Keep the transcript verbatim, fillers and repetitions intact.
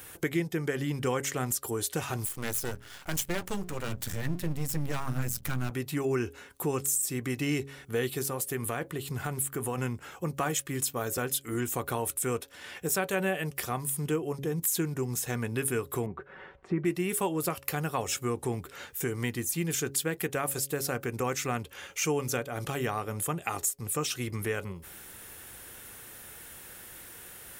beginnt in Berlin Deutschlands größte Hanfmesse. Ein Schwerpunkt oder Trend in diesem Jahr heißt Cannabidiol, kurz C B D, welches aus dem weiblichen Hanf gewonnen und beispielsweise als Öl verkauft wird. Es hat eine entkrampfende und entzündungshemmende Wirkung. C B D verursacht keine Rauschwirkung. Für medizinische Zwecke darf es deshalb in Deutschland schon seit ein paar Jahren von Ärzten verschrieben werden.